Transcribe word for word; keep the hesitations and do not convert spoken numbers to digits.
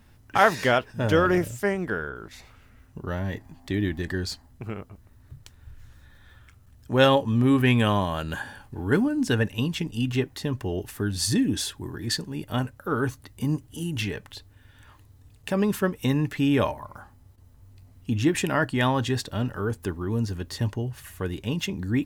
I've got dirty uh, fingers. Right. Doo-doo diggers. Well, moving on. Ruins of an ancient Egypt temple for Zeus were recently unearthed in Egypt. Coming from N P R. Egyptian archaeologists unearthed the ruins of a temple for the ancient Greek